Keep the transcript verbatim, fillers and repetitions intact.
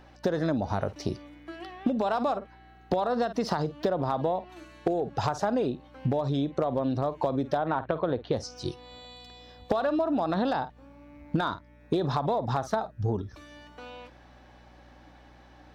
जड़े महारथी। मु बराबर परजाति साहित्यर भाव और भाषा नहीं बही प्रबंध कविता नाटक लिखि आसी। पर मोर मन है ना ए भाव भाषा भूल।